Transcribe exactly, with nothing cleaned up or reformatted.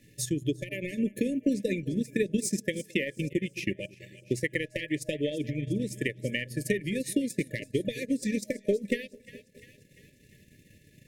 do Paraná no campus da indústria do Sistema Fiep em Curitiba. O secretário estadual de Indústria, Comércio e Serviços, Ricardo Barros, destacou que a